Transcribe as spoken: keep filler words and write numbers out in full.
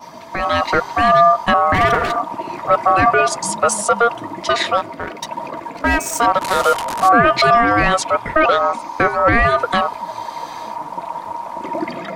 We need you ready immediately with numbers specific to Shreveport. Please syndicate it for generalized recruiting of Ram and